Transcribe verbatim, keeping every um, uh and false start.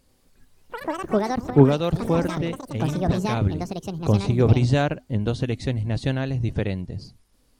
Jugador fuerte, Jugador fuerte e implacable. Consiguió brillar en dos selecciones nacionales diferentes.